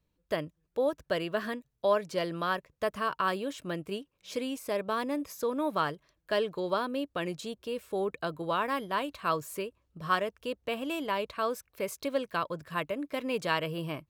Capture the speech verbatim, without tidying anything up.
तन, पोत परिवहन और जलमार्ग तथा आयुष मंत्री श्री सर्बानंद सोनोवाल कल गोवा में पणजी के फ़ोर्ट अगुआड़ा लाइट हाउस से भारत के पहले लाइट हाउस फ़ेस्टिवल का उद्घाटन करने जा रहे हैं।